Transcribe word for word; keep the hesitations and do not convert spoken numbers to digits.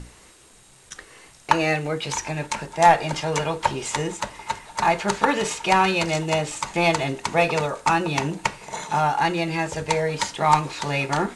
And we're just going to put that into little pieces. I prefer the scallion in this than a regular onion. Uh, onion has a very strong flavor.